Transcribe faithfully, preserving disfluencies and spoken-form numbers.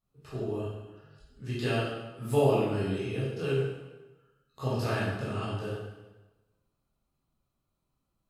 på vilka valmöjligheter kontrahenterna hade.